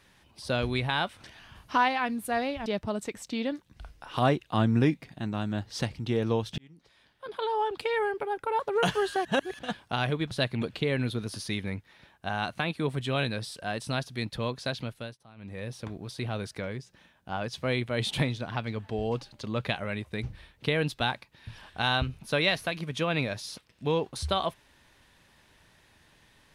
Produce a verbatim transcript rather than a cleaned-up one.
So we have... Hi, I'm Zoe, I'm a geopolitics student. Hi, I'm Luke, and I'm a second-year law student. And hello, I'm Kieran, but I've got out the room for a second. uh, he'll be a second, but Kieran was with us this evening. Uh, thank you all for joining us. Uh, it's nice to be in talk. It's actually my first time in here, so we'll, we'll see how this goes. Uh, it's very, very strange not having a board to look at or anything. Kieran's back. Um, so yes, thank you for joining us. We'll start off